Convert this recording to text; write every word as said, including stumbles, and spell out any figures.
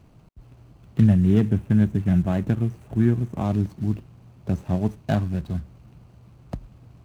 In der Nähe befindet sich ein weiteres früheres Adelsgut, das Haus Erwitte.